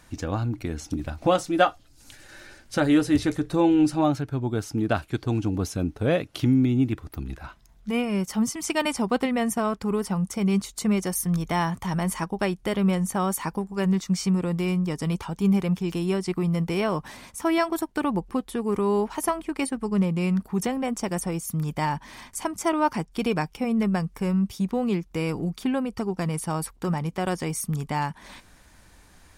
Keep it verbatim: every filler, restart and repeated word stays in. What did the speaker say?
기자와 함께했습니다. 고맙습니다. 자, 이어서 이 시각 교통 상황 살펴보겠습니다. 교통정보센터의 김민희 리포터입니다. 네, 점심시간에 접어들면서 도로 정체는 주춤해졌습니다. 다만 사고가 잇따르면서 사고 구간을 중심으로는 여전히 더딘 흐름 길게 이어지고 있는데요. 서해안고속도로 목포 쪽으로 화성휴게소 부근에는 고장난 차가 서 있습니다. 삼 차로와 갓길이 막혀있는 만큼 비봉 일대 오 킬로미터 구간에서 속도 많이 떨어져 있습니다.